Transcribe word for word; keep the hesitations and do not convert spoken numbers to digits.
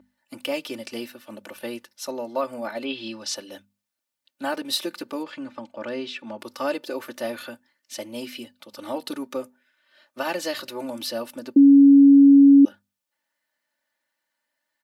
Een kijkje in het leven van de profeet sallallahu alayhi wasallam. Na de mislukte pogingen van Quraysh om Abu Talib te overtuigen zijn neefje tot een halt te roepen, waren zij gedwongen om zelf met de